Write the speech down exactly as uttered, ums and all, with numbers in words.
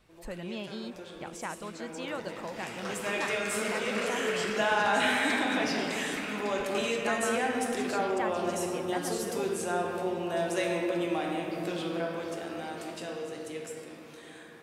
脆的面衣，咬下多汁鸡肉的口感跟美感，Вот, и Татьяна Стрекалова нас отсутствует за полное взаимопонимание тоже в работе, она отвечала за тексты.